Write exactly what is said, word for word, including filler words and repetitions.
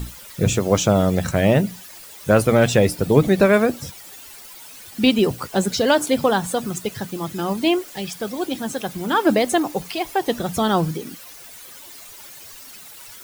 יושב ראש המכהן, ואז זאת אומרת שההסתדרות מתערבת? בדיוק. אז כשלא הצליחו לאסוף מספיק חתימות מהעובדים, ההסתדרות נכנסת לתמונה ובעצם עוקפת את רצון העובדים.